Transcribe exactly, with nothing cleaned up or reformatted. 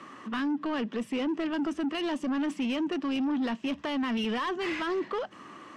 banco, el presidente del Banco Central. La semana siguiente tuvimos la fiesta de Navidad del banco